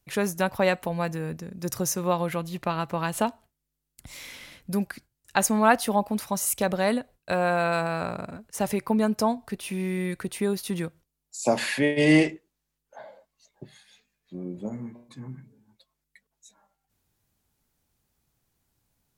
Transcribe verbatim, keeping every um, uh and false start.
quelque chose d'incroyable pour moi de, de, de te recevoir aujourd'hui par rapport à ça. Donc, à ce moment-là, tu rencontres Francis Cabrel. Euh, ça fait combien de temps que tu, que tu es au studio ? Ça fait... vingt...